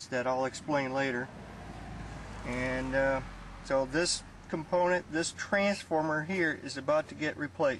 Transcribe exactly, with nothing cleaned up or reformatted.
that I'll explain later. And uh, so this component, this transformer here, is about to get replaced.